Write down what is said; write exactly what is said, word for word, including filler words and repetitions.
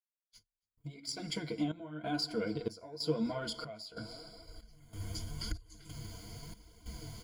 The eccentric Amor asteroid is also a Mars crosser.